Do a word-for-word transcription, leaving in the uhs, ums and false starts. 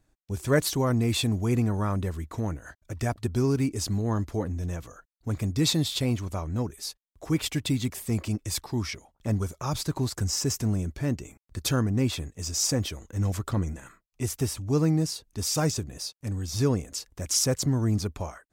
With threats to our nation waiting around every corner, adaptability is more important than ever. When conditions change without notice, quick strategic thinking is crucial. And with obstacles consistently impending, determination is essential in overcoming them. It's this willingness, decisiveness, and resilience that sets Marines apart.